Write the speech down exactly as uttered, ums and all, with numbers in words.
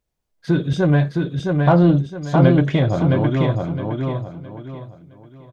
是是没是是没他是是没是没被骗很多，就很多就很多就很多就。